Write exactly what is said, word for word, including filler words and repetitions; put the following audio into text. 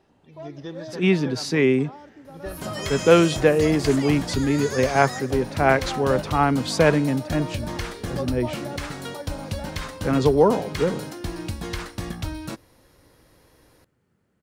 It's easy to see that those days and weeks immediately after the attacks were a time of setting intention as a nation and as a world, really.